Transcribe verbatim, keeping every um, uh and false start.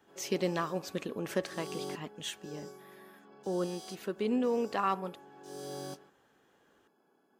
hier den Nahrungsmittelunverträglichkeiten spielen. Und die Verbindung Darm und